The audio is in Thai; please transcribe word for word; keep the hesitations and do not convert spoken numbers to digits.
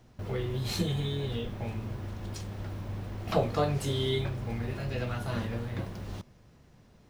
อุ้ยผมผมต้นจริงผมไม่ได้ตั้งใจจะมาสายเลย